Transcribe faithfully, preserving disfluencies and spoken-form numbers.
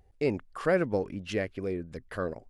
Incredible, ejaculated the colonel.